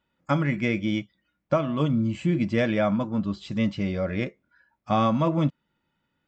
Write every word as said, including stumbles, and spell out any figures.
아메리게기 달로 니슈기 제리아 마군도 시덴체 요리 아 마군